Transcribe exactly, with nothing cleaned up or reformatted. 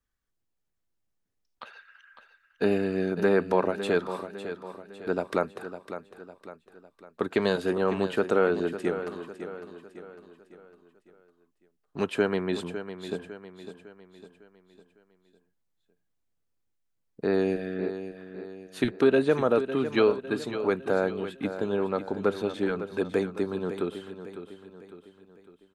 Eh, de borrachero, de la planta, porque me enseñó mucho a través del tiempo, mucho de mí mismo. Sí. Eh, si pudieras llamar a tu yo de cincuenta años y tener una conversación de veinte minutos,